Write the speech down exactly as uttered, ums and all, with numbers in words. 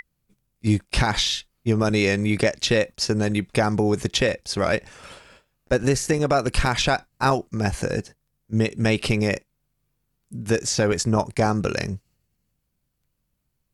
you cash your money in, you get chips, and then you gamble with the chips, right? But this thing about the cash out method, making it that so it's not gambling,